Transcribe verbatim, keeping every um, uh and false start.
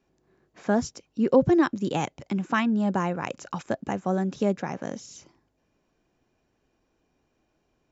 First, you open up the app and find nearby rides offered by volunteer drivers.